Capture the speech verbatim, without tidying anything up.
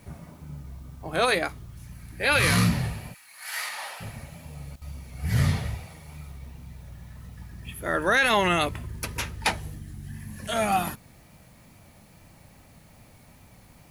Oh, hell yeah. Hell yeah. She fired right on up. Ugh.